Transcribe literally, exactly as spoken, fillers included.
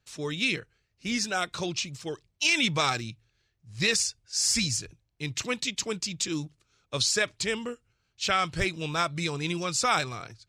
for a year. He's not coaching for anybody this season. In twenty twenty-two of September, Sean Payton will not be on anyone's sidelines.